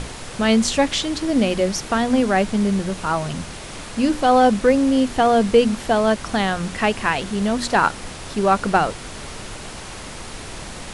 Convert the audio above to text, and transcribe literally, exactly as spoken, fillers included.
My instruction to the natives finally ripened into the following. You fella, bring me fella, big fella, clam, kai kai, he no stop, he walk about.